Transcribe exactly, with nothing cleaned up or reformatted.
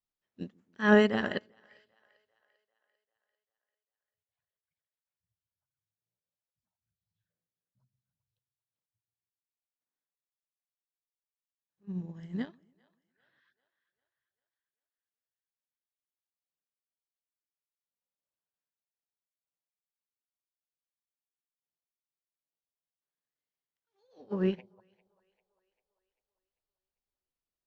A ver, a ver. Bueno, uy,